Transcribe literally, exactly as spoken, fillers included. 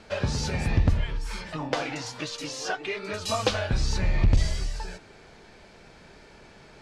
The way this bitch be sucking is my medicine.